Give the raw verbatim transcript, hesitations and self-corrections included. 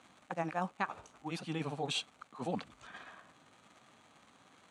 Uiteindelijk wel, ja. Hoe heeft dat je leven vervolgens gevormd?